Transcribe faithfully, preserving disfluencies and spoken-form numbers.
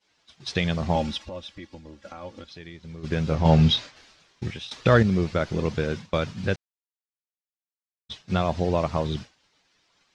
staying in their homes, plus people moved out of cities and moved into homes. We're just starting to move back a little bit, but that's not a whole lot of houses